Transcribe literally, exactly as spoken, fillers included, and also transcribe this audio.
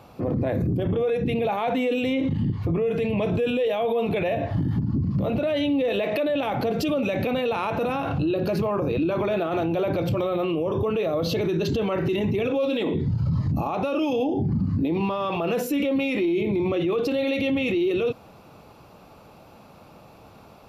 ಬರ್ತಾ ಇದೆ. ಫೆಬ್ರವರಿ ತಿಂಗಳ ಆದಿಯಲ್ಲಿ, ಫೆಬ್ರವರಿ ತಿಂಗಳ ಮಧ್ಯದಲ್ಲಿ ಯಾವಾಗ ಒಂದು ಕಡೆ ಒಂಥರ ಹಿಂಗೆ ಲೆಕ್ಕನೇ ಇಲ್ಲ, ಖರ್ಚಿಗೆ ಒಂದು ಲೆಕ್ಕನೇ ಇಲ್ಲ, ಆ ಥರ ಖರ್ಚು ಮಾಡೋದು. ಎಲ್ಲಗಳೇ ನಾನು ಹಂಗೆಲ್ಲ ಖರ್ಚು ಮಾಡೋಲ್ಲ, ನಾನು ನೋಡಿಕೊಂಡು ಅವಶ್ಯಕತೆ ಇದ್ದಷ್ಟೇ ಮಾಡ್ತೀನಿ ಅಂತ ಹೇಳ್ಬೋದು ನೀವು. ಆದರೂ ನಿಮ್ಮ ಮನಸ್ಸಿಗೆ ಮೀರಿ, ನಿಮ್ಮ ಯೋಚನೆಗಳಿಗೆ ಮೀರಿ ಎಲ್ಲೋ